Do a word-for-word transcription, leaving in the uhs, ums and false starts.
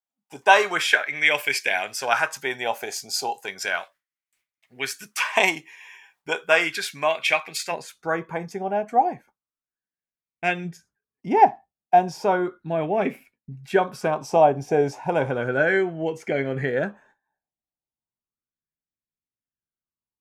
the day we're shutting the office down, so I had to be in the office and sort things out, was the day that they just march up and start spray painting on our drive. And yeah, and so my wife jumps outside and says, hello, hello, hello, what's going on here?